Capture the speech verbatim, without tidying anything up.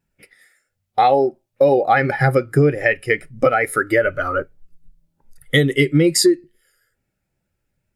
I'll, oh, I have a good head kick, but I forget about it. And it makes it